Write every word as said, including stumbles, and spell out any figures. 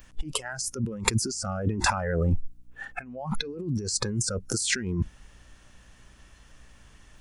He cast the blankets aside entirely and walked a little distance up the stream.